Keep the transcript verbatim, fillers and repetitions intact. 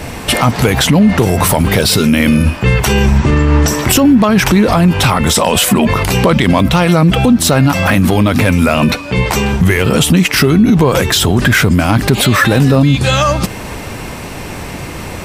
Abwechslung Druck vom Kessel nehmen. Zum Beispiel ein Tagesausflug, bei dem man Thailand und seine Einwohner kennenlernt. Wäre es nicht schön, über exotische Märkte zu schlendern?